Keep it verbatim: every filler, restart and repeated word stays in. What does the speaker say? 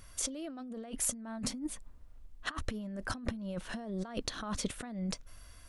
to lay among the lakes and mountains, happy in the company of her light-hearted friend,